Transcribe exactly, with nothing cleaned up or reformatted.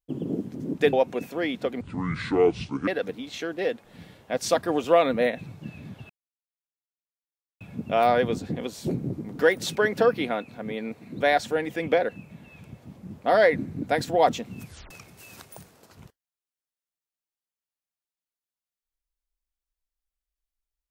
Did go up with three. Took him three shots to hit it, but he sure did. That sucker was running, man. Uh, it was it was a great spring turkey hunt. I mean, I've asked for anything better. All right, thanks for watching.